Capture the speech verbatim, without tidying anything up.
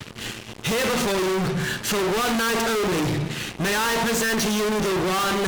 Here before you, for one night only, may I present to you the one